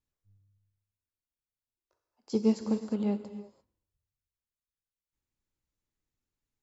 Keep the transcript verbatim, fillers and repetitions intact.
а тебе сколько лет